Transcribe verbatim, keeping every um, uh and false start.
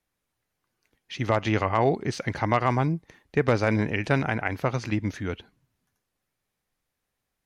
Shivaji Rao ist ein Kameramann, der bei seinen Eltern ein einfaches Leben führt.